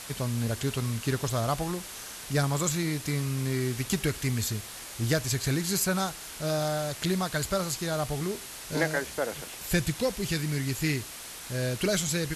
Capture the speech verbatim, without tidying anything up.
ή τον Ηρακλείου, τον κύριο Κώστα Αράπογλου, για να μας δώσει την δική του εκτίμηση για τις εξελίξεις σε ένα ε, κλίμα. Καλησπέρα σας, κύριε Αράπογλου. Ναι, καλησπέρα σας. Θετικό που είχε δημιουργηθεί, ε, τουλάχιστον σε